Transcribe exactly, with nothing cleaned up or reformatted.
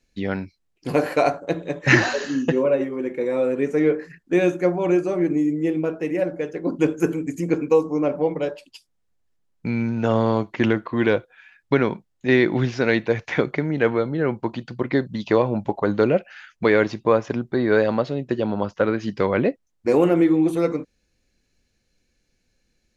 Guión. Ajá. Casi llora, yo me le cagaba de risa. Yo, de escapor, es obvio, ni, ni el material, ¿cacha? Cuando el setenta y cinco centavos por una alfombra, chucha. No, qué locura. Bueno, eh, Wilson, ahorita tengo que mirar, voy a mirar un poquito porque vi que bajó un poco el dólar. Voy a ver si puedo hacer el pedido de Amazon y te llamo más tardecito, ¿vale? De un amigo, un gusto hablar contigo.